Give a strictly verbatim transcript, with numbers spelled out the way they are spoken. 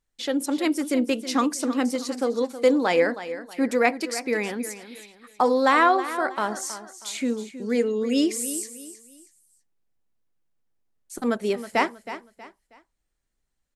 Sometimes it's in big chunks, sometimes it's just a little thin layer through direct experience. Allow for us to release some of the effect